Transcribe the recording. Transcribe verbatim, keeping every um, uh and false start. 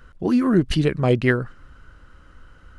Will you repeat it, my dear?